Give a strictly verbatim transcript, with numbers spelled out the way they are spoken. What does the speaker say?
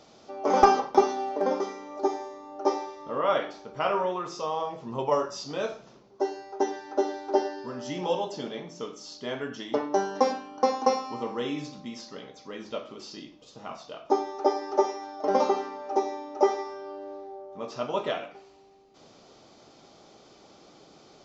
Alright, the Patter Roller song from Hobart Smith. We're in G modal tuning, so it's standard G with a raised B string. It's raised up to a C, just a half step. And let's have a look at it.